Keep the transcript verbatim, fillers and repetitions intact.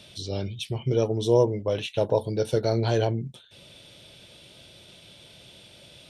sein. Ich mache mir darum Sorgen, weil ich glaube, auch in der Vergangenheit haben